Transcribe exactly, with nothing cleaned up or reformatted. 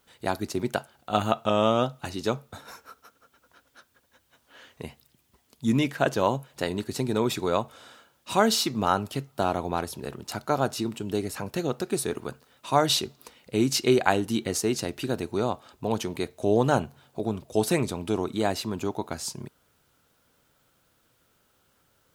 야, 그 재밌다. 아하, 어, 아시죠? 네, 유니크하죠? 자, 유니크 챙겨 놓으시고요. hardship 많겠다라고 말했습니다, 여러분. 작가가 지금 좀 되게 상태가 어떻겠어요, 여러분? hardship, H-A-R-D-S-H-I-P가 되고요. 뭔가 좀 이렇게 고난 혹은 고생 정도로 이해하시면 좋을 것 같습니다.